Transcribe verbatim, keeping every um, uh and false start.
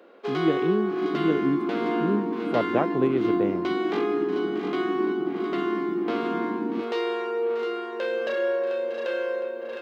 Jier yn, jier út, yn foar dakleaze bern.